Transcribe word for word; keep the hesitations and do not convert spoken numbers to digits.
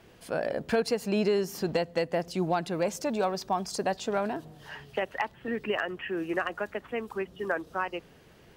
uh, protest leaders who, that, that, that you want arrested. Your response to that, Sharona? That's absolutely untrue. You know, I got that same question on Friday